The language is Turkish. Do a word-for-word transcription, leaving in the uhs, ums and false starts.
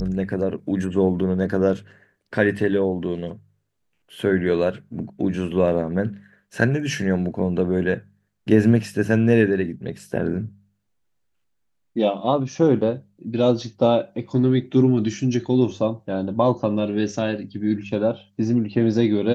ne kadar ucuz olduğunu, ne kadar kaliteli olduğunu söylüyorlar bu ucuzluğa rağmen. Sen ne düşünüyorsun bu konuda böyle? Gezmek istesen nerelere gitmek isterdin? Ya abi şöyle birazcık daha ekonomik durumu düşünecek olursam yani Balkanlar vesaire gibi ülkeler bizim ülkemize göre